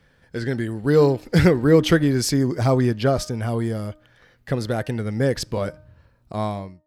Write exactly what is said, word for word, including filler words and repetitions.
it's going to be real, real tricky to see how he adjusts and how he uh, comes back into the mix. But um,